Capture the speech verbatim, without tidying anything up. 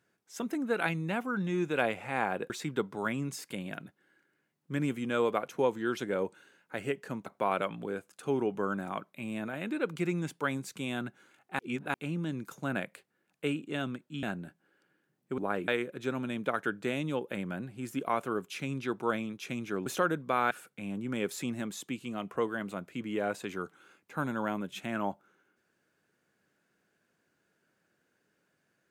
Something that I never knew that I had, received a brain scan. Many of you know about twelve years ago, I hit complete bottom with total burnout, and I ended up getting this brain scan at the Amen Clinic, A M E N. It was by a gentleman named Doctor Daniel Amen. He's the author of Change Your Brain, Change Your Life. He started by, and you may have seen him speaking on programs on P B S as you're turning around the channel.